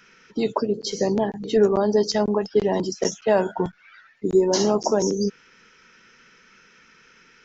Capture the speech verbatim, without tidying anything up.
ry ikurikirana ry urubanza cyangwa ry irangiza ryarwo rireba n uwakoranye n